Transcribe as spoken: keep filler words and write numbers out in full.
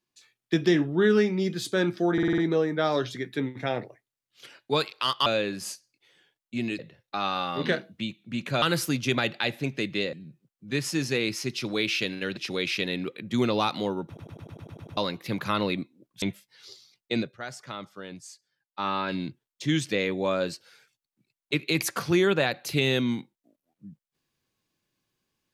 Did they really need to spend forty million dollars to get Tim Connolly? Well, because, you know, um, okay. be, because honestly, Jim, I, I think they did. This is a situation or situation and doing a lot more reporting. Tim Connolly in the press conference on Tuesday was it, it's clear that Tim